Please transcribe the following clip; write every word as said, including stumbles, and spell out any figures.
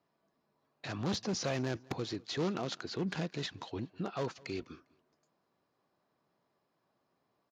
Er musste seine Position aus gesundheitlichen Gründen aufgeben.